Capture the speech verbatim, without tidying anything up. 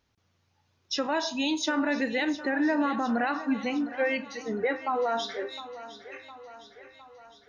Чӑваш Ен ҫамрӑкӗсем тӗрлӗ лапамрах хӑйсен проектӗсемпе паллаштрӗҫ.